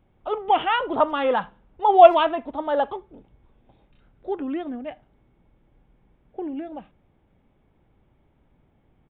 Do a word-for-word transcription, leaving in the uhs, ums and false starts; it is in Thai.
เออมาห้ามกูทำไมล่ะมาโวยวายใส่กูทำไมล่ะก็พูดรู้เรื่องแล้วเนี่ยพูดรู้เรื่องป่ะ